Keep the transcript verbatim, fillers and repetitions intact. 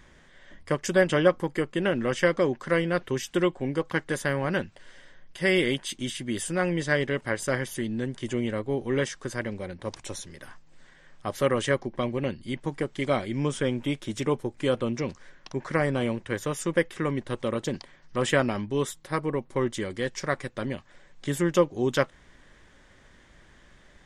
격추된 전략폭격기는 러시아가 우크라이나 도시들을 공격할 때 사용하는 케이에이치 이십이 순항미사일을 발사할 수 있는 기종이라고 올레슈크 사령관은 덧붙였습니다. 앞서 러시아 국방부는 이 폭격기가 임무 수행 뒤 기지로 복귀하던 중 우크라이나 영토에서 수백 킬로미터 떨어진 러시아 남부 스타브로폴 지역에 추락했다며 기술적 오작